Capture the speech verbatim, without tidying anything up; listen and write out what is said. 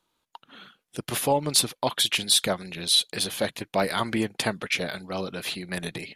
The performance of oxygen scavengers is affected by ambient temperature and relative humidity.